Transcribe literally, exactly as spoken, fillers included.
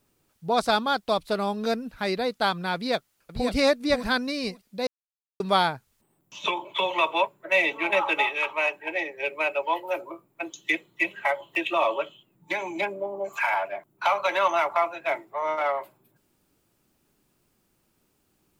บ่สามารถตอบสนองเงินให้ได้ตามหน้าเวียกผู้ที่เฮ็ดเวียกทันนี้ได้ว่าทุกทุกระบบนี่อยู่ในตัวนี้เอิ้นว่าอยู่ในเอิ้นว่าระบบเงินมันติดติดขังติดล้อเบิดยังยังบ่ขาดอ่ะเขาก็ยอมรับความคือกันเพราะว่า